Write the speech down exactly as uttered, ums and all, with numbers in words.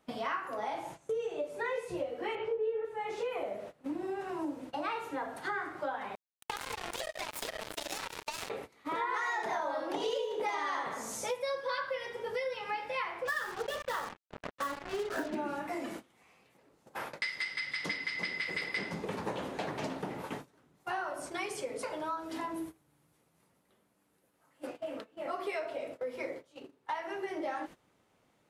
Minneapolis. See, it's nice here. Great to be in the fresh air. Mmm, and I smell popcorn. Halloween-tas! There's no popcorn at the pavilion right there. Come on, we'll get some. I think not. Wow, it's nice here. It's been a long time. Okay, okay, we're here. Okay, okay, we're here. Gee, I haven't been down.